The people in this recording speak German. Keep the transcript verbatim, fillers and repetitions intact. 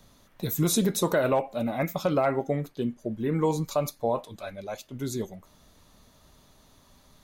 Der flüssige Zucker erlaubt eine einfache Lagerung, den problemlosen Transport und eine leichte Dosierung.